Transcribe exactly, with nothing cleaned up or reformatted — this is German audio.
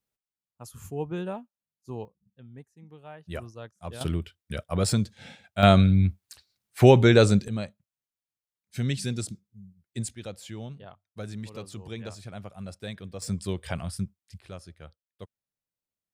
Hast du Vorbilder, so im Mixing-Bereich, wo Ja, du sagst, ja? absolut. Ja, aber es sind ähm, Vorbilder sind immer, für mich sind es Inspiration, Ja, weil sie mich oder dazu so, bringen, dass ja. ich halt einfach anders denke und das sind so, keine Ahnung, das sind die Klassiker.